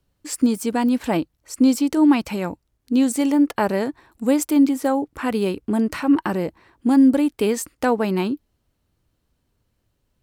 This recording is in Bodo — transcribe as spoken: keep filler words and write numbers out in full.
स्निजिबानिफ्राय स्निजिद' मायथाइयाव निउजिलेन्ड आरो वेस्ट इन्दिजआव फारियै मोनथाम आरो मोनब्रै टेस्ट दावबायनाय